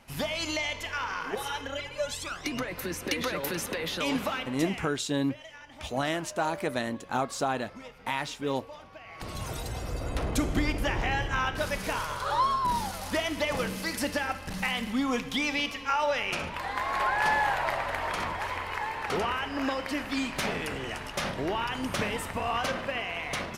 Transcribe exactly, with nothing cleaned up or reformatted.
They let us one radio show. The Breakfast Special. The Breakfast Special. Invite an in-person planned stock event outside of Asheville. To beat the hell out of a car. Then they will fix it up and we will give it away. One motor vehicle, one baseball bat.